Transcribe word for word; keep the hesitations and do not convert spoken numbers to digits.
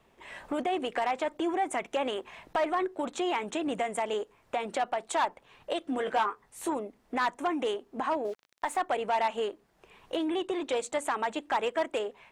हृदयविकाराच्या तीव्र झटक्याने पैलवान कुडचे यांचे निधन झाले। त्यांच्या पश्चात एक मुलगा, सून, नातवंडे, भाऊ असा परिवार आहे। इंगळीतील ज्येष्ठ सामाजिक कार्यकर्ते